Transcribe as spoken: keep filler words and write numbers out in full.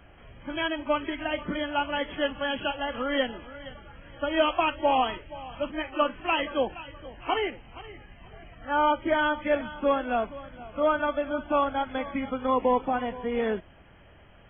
The man him gun big like plane, long like train, fire shot like rain. So you're a bad boy. Just make blood fly too. Come in. No, can't kill Stone Love. Stone Love is a sound that makes people know about Planet Sears.